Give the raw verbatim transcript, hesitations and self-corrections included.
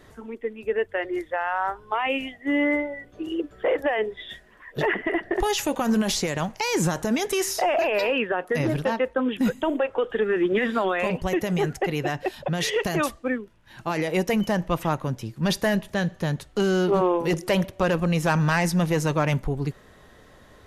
Sou muito amiga da Tânia já há mais de vinte e seis anos. Pois foi quando nasceram. É exatamente isso. É, é exatamente. É verdade. Até estamos tão bem conservadinhas, não é? Completamente, querida. Mas tanto. Eu... Olha, eu tenho tanto para falar contigo, mas tanto, tanto, tanto. Uh, oh. Eu tenho que te parabenizar mais uma vez agora em público.